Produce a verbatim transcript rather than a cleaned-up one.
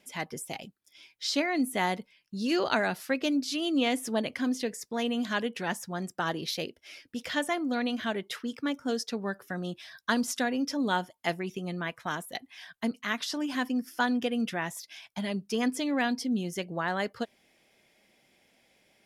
had to say. Sharon said, "You are a friggin' genius when it comes to explaining how to dress one's body shape. Because I'm learning how to tweak my clothes to work for me, I'm starting to love everything in my closet. I'm actually having fun getting dressed, and I'm dancing around to music while I put